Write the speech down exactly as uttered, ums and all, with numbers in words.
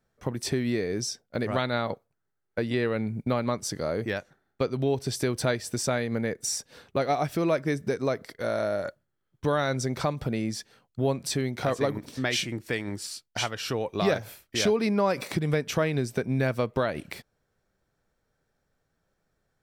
probably two years, and it right. ran out a year and nine months ago. Yeah. But the water still tastes the same, and it's like I feel like there's that like uh, brands and companies want to encourage like making sh- things have a short life. Yeah. yeah. Surely Nike could invent trainers that never break.